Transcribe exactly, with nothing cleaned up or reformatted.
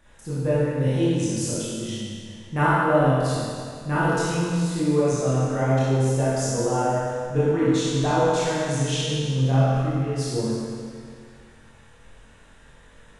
So the, the Hades of such vision, not led up to, not attained to as by gradual steps of a ladder, but reached without transition and without previous work.